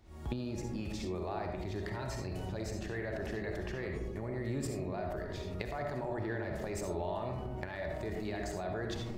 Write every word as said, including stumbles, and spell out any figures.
Bees eat you alive because you're constantly placing trade after trade after trade. And when you're using leverage, if I come over here and I place a long and I have fifty X leverage,